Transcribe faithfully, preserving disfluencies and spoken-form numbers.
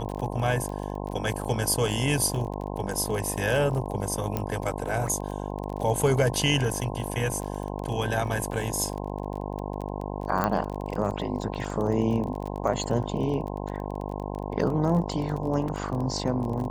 um pouco mais como é que começou isso, começou esse ano, começou algum tempo atrás, qual foi o gatilho assim que fez tu olhar mais pra isso? Cara, eu acredito que foi bastante. Eu não tive uma infância muito